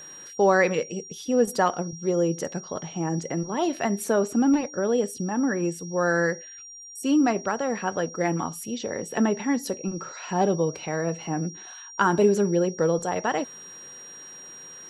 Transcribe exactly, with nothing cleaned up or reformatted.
For, I mean, he was dealt a really difficult hand in life. And so some of my earliest memories were seeing my brother have like grand mal seizures, and my parents took incredible care of him. Um, but he was a really brittle diabetic.